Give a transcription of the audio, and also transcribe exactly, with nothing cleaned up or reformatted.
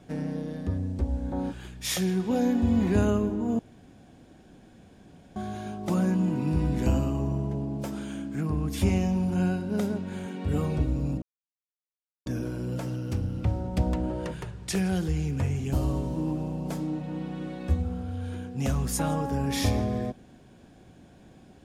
是温柔，温柔如天鹅绒的，这里没有鸟骚的事。